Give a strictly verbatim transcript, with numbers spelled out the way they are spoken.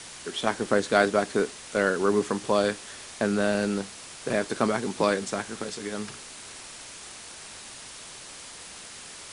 or sacrifice guys back to, or remove from play, and then they have to come back and play and sacrifice again.